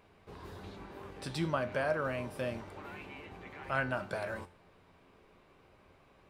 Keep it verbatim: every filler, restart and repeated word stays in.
to do my batarang thing. Or not batarang.